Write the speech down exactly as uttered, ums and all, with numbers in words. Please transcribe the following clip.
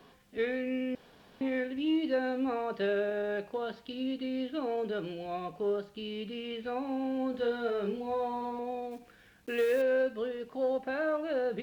Elle lui demande quoi ce qu'ils disent de moi, quoi ce qu'ils disent de moi. Le bruit qu'on parle